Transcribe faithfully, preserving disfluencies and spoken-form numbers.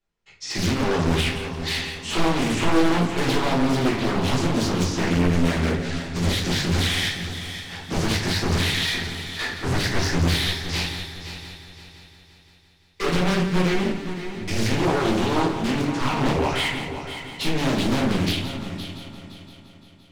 Sizin olabilir. Sorun, sorunun ve cevabınızı bekliyorum. Hazır mısınız sevgili dinleyenler? Dış dışı dış. Dış dışı dış. Dış dışı dış. Elementlerin dizili olduğu bir tablo var. Kimyacılar bilir.